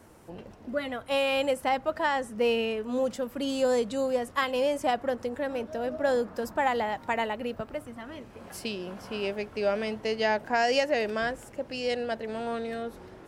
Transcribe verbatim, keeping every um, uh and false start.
Bueno, en esta época de mucho frío, de lluvias, ¿han evidenciado de pronto incremento de productos para la, para la gripa precisamente? Sí, sí, efectivamente, ya cada día se ve más que piden matrimonios,